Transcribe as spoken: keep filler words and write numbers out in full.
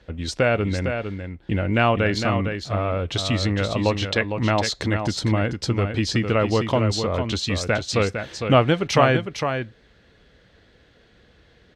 I'd use that, and then that, and then you know nowadays, you know, nowadays I'm uh, just uh, using just a, using Logitech, a Logitech mouse connected to my to the P C that I work on, so I just use that. So no, I've never tried. I've never tried.